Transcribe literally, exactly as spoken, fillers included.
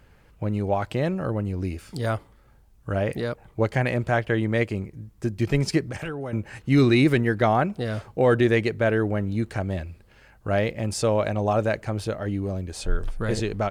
when you walk in or when you leave? Yeah. Right? Yep. What kind of impact are you making? Do, do things get better when you leave and you're gone? Yeah. Or do they get better when you come in? Right. And so, and a lot of that comes to, are you willing to serve? Right. Is it about